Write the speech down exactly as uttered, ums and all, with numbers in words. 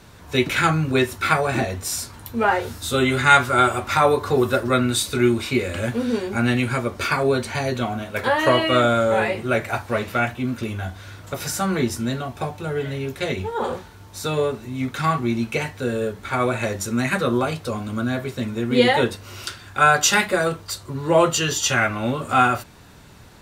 they come with power heads. Right. So you have a, a power cord that runs through here, mm-hmm. and then you have a powered head on it, like a proper, uh, right. like upright vacuum cleaner. But for some reason, they're not popular in the U K. Oh. So you can't really get the power heads, and they had a light on them and everything. They're really yeah. good. Uh, check out Roger's channel. Uh,